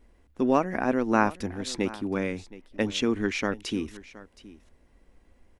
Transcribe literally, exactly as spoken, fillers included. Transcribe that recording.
The water adder laughed in her snaky way and showed her sharp teeth.